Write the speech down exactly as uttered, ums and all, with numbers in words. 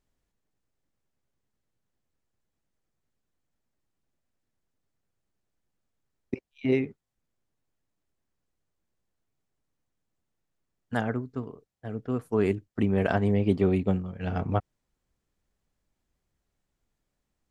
Eh, Naruto, Naruto fue el primer anime que yo vi cuando era más.